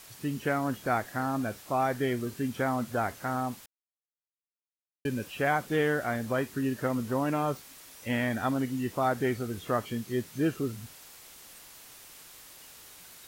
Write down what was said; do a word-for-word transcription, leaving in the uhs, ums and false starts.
listing challenge dot com. That's five day listing challenge dot com. In the chat there, I invite for you to come and join us, and I'm going to give you five days of instruction. If this was